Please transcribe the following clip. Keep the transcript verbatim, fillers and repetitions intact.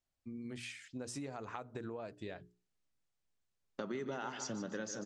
مش ناسيها لحد دلوقتي يعني. طب ايه بقى احسن مدرسة